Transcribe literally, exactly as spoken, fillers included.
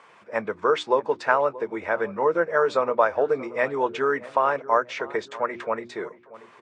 and diverse local talent that we have in Northern Arizona by holding the annual Juried Fine Art Showcase twenty twenty-two.